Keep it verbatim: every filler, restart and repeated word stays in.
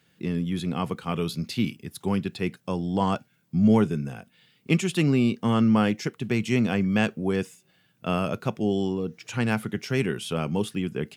in using avocados in tea. It's going to take a lot more than that. Interestingly, on my trip to Beijing, I met with uh, a couple China-Africa traders, uh, mostly they're